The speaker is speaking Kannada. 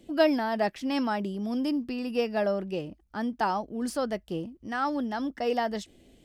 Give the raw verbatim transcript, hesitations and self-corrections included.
ಅವುಗಳ್ನ ರಕ್ಷಣೆ ಮಾಡಿ ಮುಂದಿನ್ ಪೀಳಿಗೆಗಳೋರ್ಗೆ ಅಂತ ಉಳ್ಸೋದಕ್ಕೆ ನಾವು ನಮ್ ಕೈಲಾದಷ್ಟ್